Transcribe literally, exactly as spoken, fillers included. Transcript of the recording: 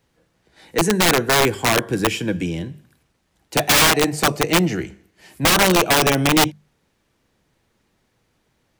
Isn't that a very hard position to be in? To add insult to injury, not only are there many